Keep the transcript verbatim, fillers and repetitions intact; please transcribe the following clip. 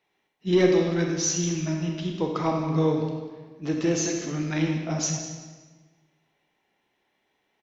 He had already seen many people come and go, and the desert remained as